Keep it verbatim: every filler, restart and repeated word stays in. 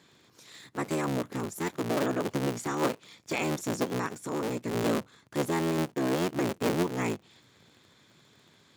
Và theo một khảo sát của Bộ Lao động Thương binh Xã hội, trẻ em sử dụng mạng xã hội ngày càng nhiều, thời gian lên tới bảy tiếng một ngày.